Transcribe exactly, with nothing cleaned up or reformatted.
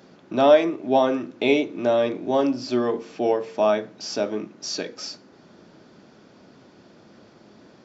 nine one eight nine one zero four five seven six.